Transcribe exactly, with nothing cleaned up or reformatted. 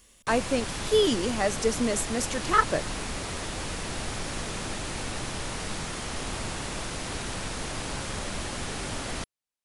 I think he has dismissed Mister Tappet.